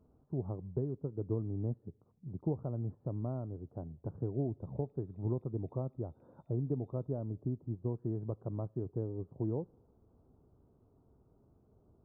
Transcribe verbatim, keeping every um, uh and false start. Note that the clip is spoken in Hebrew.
שהוא הרבה יותר גדול מנשק. ויכוח על הנשמה האמריקנית, החירות, החופש, גבולות הדמוקרטיה. האם דמוקרטיה אמיתית היא זו שיש בה כמה שיותר זכויות?